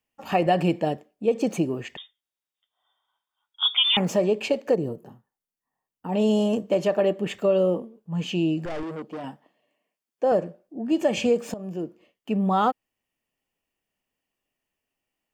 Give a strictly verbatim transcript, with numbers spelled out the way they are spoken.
फायदा घेतात याचीच ही गोष्ट. माणसाचा एक शेतकरी होता आणि त्याच्याकडे पुष्कळ म्हशी गायी होत्या. तर उगीच अशी एक समजूत की माग